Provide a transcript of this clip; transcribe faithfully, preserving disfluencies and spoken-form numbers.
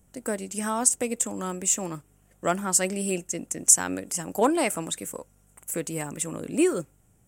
Det gør de. De har også begge to nogle ambitioner. Ron har så ikke lige helt den, den samme, det samme grundlag for måske at få føre de her ambitioner ud i livet.